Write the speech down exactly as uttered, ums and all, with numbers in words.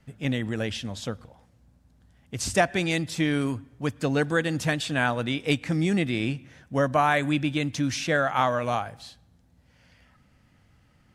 in a relational circle. It's stepping into, with deliberate intentionality, a community whereby we begin to share our lives.